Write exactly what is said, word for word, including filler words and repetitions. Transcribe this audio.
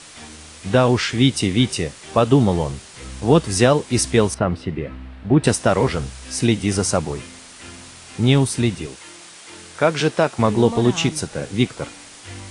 Да уж, Витя, Витя, подумал он, вот взял и спел сам себе. Будь осторожен, следи за собой. Не уследил. Как же так могло получиться-то, Виктор?